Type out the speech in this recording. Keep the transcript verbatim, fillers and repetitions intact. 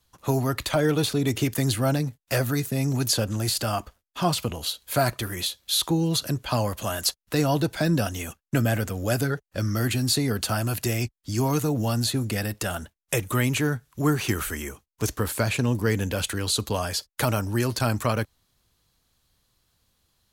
who work tirelessly to keep things running, everything would suddenly stop. Hospitals, factories, schools, and power plants, they all depend on you. No matter the weather, emergency, or time of day, you're the ones who get it done. At Grainger, we're here for you with professional-grade industrial supplies. Count on real-time product